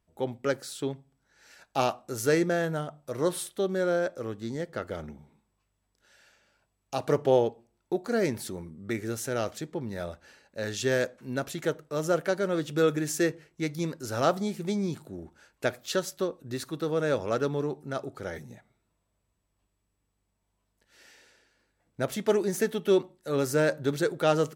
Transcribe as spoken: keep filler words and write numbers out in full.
komplexu a zejména roztomilé rodině Kaganů. A propos Ukrajincům bych zase rád připomněl, že například Lazar Kaganovič byl kdysi jedním z hlavních viníků tak často diskutovaného hladomoru na Ukrajině. Na případu institutu lze dobře ukázat